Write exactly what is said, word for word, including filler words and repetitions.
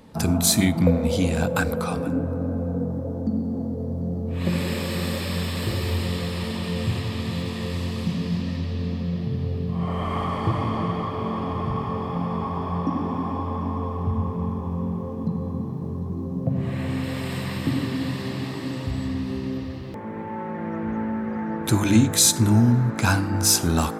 den Zügen hier ankommen. Du liegst nun ganz locker